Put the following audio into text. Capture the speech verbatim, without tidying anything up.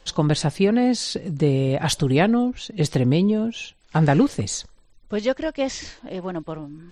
conversaciones de asturianos, extremeños, andaluces. Pues yo creo que es, eh, bueno, por